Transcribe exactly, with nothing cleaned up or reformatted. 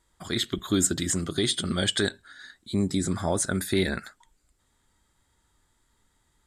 Auch ich begrüße diesen Bericht und möchte ihn diesem Haus empfehlen.